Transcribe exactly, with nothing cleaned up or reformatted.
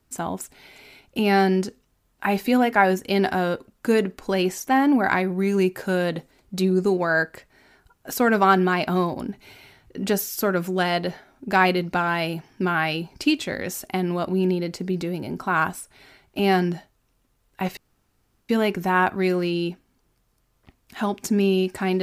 themselves. And I feel like I was in a good place then where I really could do the work sort of on my own, just sort of led, guided by my teachers and what we needed to be doing in class. And I feel like that really helped me kind